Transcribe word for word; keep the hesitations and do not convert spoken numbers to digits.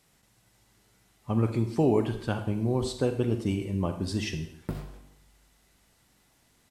I'm looking forward to having more stability in my position.